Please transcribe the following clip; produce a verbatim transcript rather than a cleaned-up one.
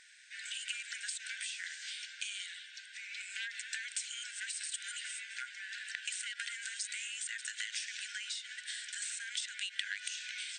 He gave me the scripture in Mark thirteen, verses twenty-four. He said, but in those days after that tribulation, the sun shall be darkened,